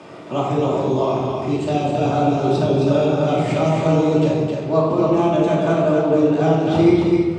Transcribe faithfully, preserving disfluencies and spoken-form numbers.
رحمه الله كتاب ما سمى الشرح المجد، وكنا نتكلم بالأمس